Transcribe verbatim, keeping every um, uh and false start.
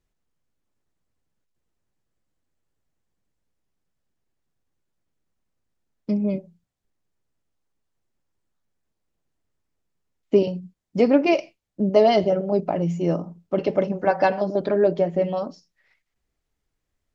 Ujú. Sí, yo creo que debe de ser muy parecido, porque por ejemplo acá nosotros lo que hacemos